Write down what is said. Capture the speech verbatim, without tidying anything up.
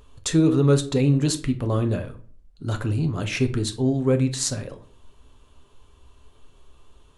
Two of the most dangerous people I know. Luckily, my ship is all ready to sail.